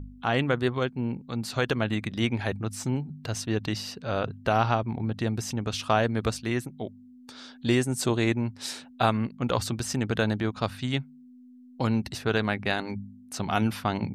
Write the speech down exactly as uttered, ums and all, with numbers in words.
ein, weil wir wollten uns heute mal die Gelegenheit nutzen, dass wir dich äh, da haben, um mit dir ein bisschen übers Schreiben, übers Lesen, oh, Lesen zu reden ähm, und auch so ein bisschen über deine Biografie. Und ich würde mal gern zum Anfang